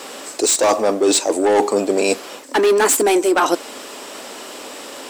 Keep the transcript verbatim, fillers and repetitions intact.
The staff members have welcomed me. I mean, that's the main thing about